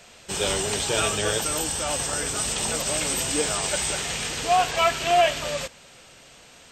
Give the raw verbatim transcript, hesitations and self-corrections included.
Uh, when you're standing near it. Yeah.